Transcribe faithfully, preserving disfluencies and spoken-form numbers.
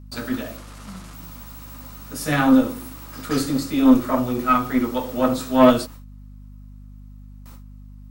every day. The sound of the twisting steel and crumbling concrete of what once was